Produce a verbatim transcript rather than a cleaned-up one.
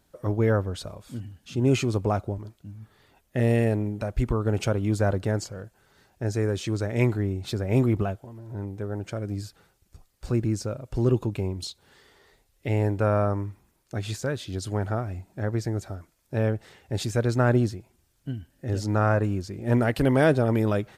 aware of herself. Mm-hmm. She knew she was a black woman, mm-hmm. and that people were going to try to use that against her and say that she was an angry, she's an angry black woman, and they're going to try to these play these uh, political games. And um, like she said, she just went high every single time, and she said it's not easy. Mm, it's yeah. not easy, and I can imagine. I mean, like